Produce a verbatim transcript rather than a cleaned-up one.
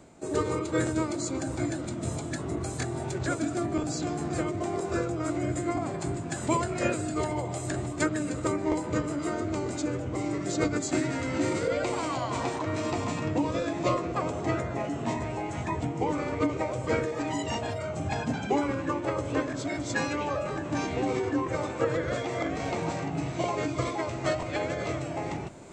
Cuando estamos ya desde un canción de amor de la guerra, volviendo, también el polvo de la noche, se decide, volviendo café, volviendo café, volviendo café, sí señor, volviendo café, volviendo café.